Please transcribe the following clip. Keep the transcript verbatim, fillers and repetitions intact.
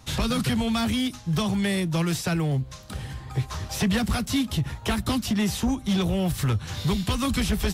pendant que mon mari dormait dans le salon. C'est bien pratique, car quand il est sous, il ronfle. Donc pendant que je faisais